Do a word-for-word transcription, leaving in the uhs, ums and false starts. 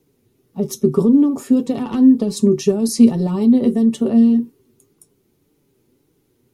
Als Begründung führte er an, dass New Jersey alleine evtl.